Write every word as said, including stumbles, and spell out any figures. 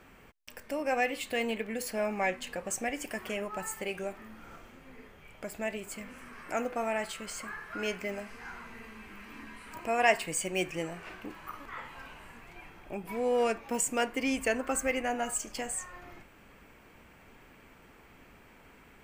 Кто говорит, что я не люблю своего мальчика? Посмотрите, как я его подстригла. Посмотрите. А ну, поворачивайся медленно. Поворачивайся медленно. Вот, посмотрите. А ну, посмотри на нас сейчас.